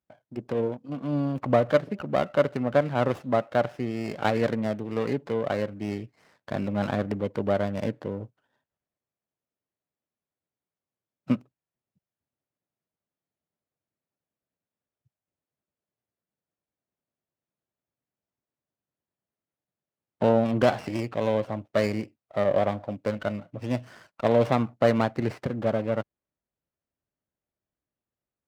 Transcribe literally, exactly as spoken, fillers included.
Gitu, mhm, kebakar sih kebakar, cuma kan harus bakar si airnya dulu itu, air di kandungan air di batu baranya itu. Mmm, oh enggak sih kalau sampai, eee, orang komplain kan maksudnya kalau sampai mati listrik gara-gara